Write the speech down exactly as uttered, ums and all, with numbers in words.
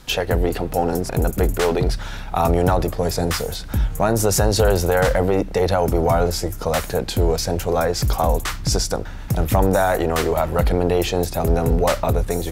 check every components in the big buildings, um, you now deploy sensors. Once the sensor is there, every data will be wirelessly collected to a centralized cloud system. And from that, you know, you have recommendations telling them what other things you